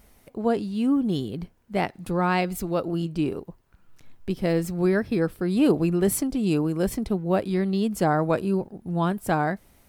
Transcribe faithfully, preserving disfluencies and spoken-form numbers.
what you need that drives what we do. Because we're here for you. We listen to you. We listen to what your needs are, what your wants are,